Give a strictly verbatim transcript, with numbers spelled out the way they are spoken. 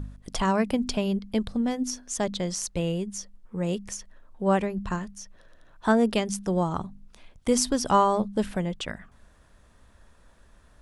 The tower contained implements such as spades, rakes, watering pots, hung against the wall. This was all the furniture.